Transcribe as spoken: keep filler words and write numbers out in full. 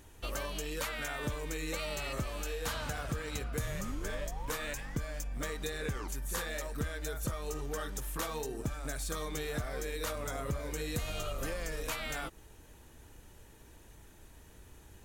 Roll me up, now roll me up. Now bring it back, back. Make that ass attack. Grab your toes, work the flow. Now show me how it go. Now roll me up. Yeah.